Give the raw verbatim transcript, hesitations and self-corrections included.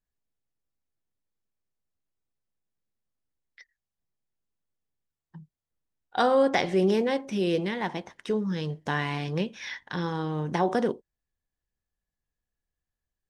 Ờ, tại vì nghe nói thiền nó là phải tập trung hoàn toàn ấy, ờ, đâu có được.